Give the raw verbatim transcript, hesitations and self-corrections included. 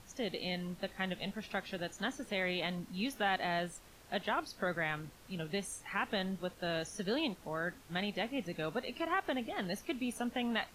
invested in the kind of infrastructure that's necessary and use that as a jobs program. You know, this happened with the civilian corps many decades ago, but it could happen again. This could be something that